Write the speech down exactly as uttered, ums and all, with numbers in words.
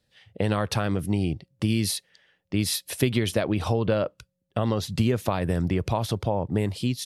in our time of need. These, these figures that we hold up, almost deify them. The Apostle Paul, man, he's